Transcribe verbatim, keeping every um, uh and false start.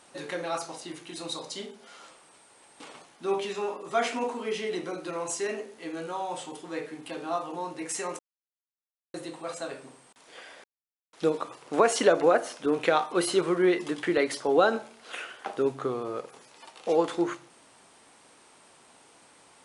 de caméras sportives qu'ils ont sorties. Donc ils ont vachement corrigé les bugs de l'ancienne et maintenant on se retrouve avec une caméra vraiment d'excellente. Je vous laisse découvrir ça avec moi. Donc voici la boîte, donc a aussi évolué depuis la X Pro One. Donc euh, on retrouve